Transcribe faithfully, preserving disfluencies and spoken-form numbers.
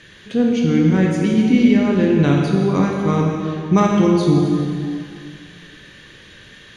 Schönheitsidealen nachzueifern, macht uns zu